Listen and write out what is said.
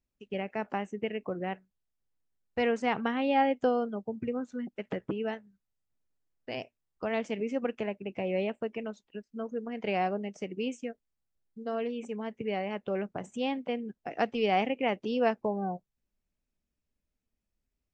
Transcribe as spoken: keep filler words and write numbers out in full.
siquiera capaces de recordar. Pero, o sea, más allá de todo, no cumplimos sus expectativas de- con el servicio, porque la que le cayó a ella fue que nosotros no fuimos entregados con el servicio, no les hicimos actividades a todos los pacientes, a- actividades recreativas como